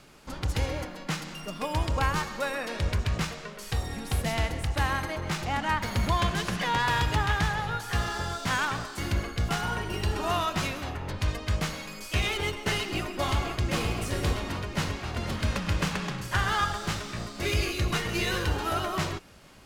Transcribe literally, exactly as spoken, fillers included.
The whole wide world, you satisfy me, and I wanna struggle out for you, for you. Anything you want me to, I'll be with you.